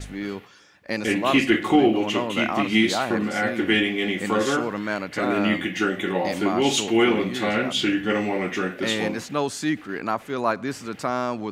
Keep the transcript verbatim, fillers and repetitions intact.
View. And, and keep it cool, which will keep the yeast from activating any further, and then you could drink it off. It will spoil in time, so you're going to want to drink this one. And it's no secret, and I feel like this is a time where